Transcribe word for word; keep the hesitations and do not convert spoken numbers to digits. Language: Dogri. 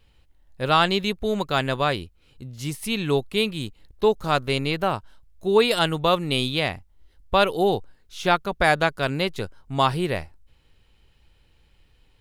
रानी दी भूमका नभाई, जिस्सी लोकें गी धोखा देने दा कोई अनुभव नेईं ऐ पर ओह् शक्क पैदा करने च माहिर ऐ।